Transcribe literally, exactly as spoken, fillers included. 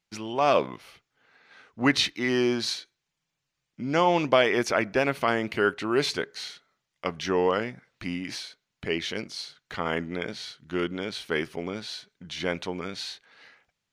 love, which is known by its identifying characteristics of joy, peace, patience, kindness, goodness, faithfulness, gentleness,